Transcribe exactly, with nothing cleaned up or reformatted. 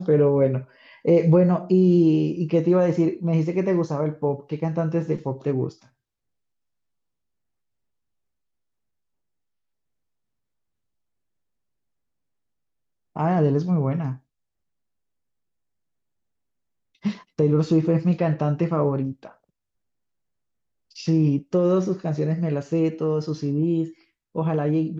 pero bueno. Eh, bueno, y, y qué te iba a decir, me dijiste que te gustaba el pop, ¿qué cantantes de pop te gustan? Ah, Adele es muy buena. Taylor Swift es mi cantante favorita. Sí, todas sus canciones me las sé, todos sus C Ds. Ojalá lle-